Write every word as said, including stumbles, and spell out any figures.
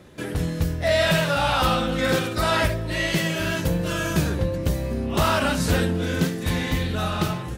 Eða algjör tækni undur var hann sendur til að